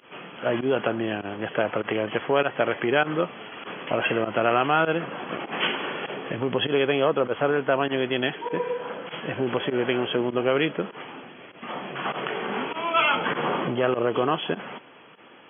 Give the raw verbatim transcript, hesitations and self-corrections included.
ayuda también, ya está prácticamente fuera, está respirando, ahora se levantará la madre. Es muy posible que tenga otro, a pesar del tamaño que tiene este, es muy posible que tenga un segundo cabrito. Ya lo reconoce,